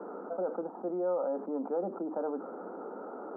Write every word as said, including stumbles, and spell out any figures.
That's it for this video. If you enjoyed it, please head over to